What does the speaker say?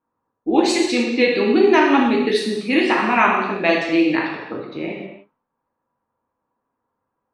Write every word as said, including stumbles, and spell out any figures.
Үйлчлэгч эмэгтэй дөнгөн нанган мэдэрсэн тэрл амар амгалан байдлыг наалтуулжээ.